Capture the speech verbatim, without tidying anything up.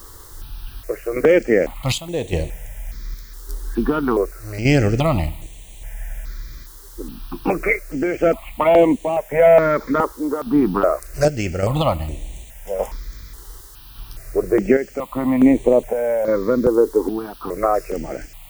Përshëndetje. Përshëndetje. Si kalot? Mirë, urdhroni. Më ke desha të shprehem pakja plak nga Dibra. Nga Dibra, urdhroni. Po. Kur dëgjoj këto kryeministrat e vendeve të huaja kronaqe, mare.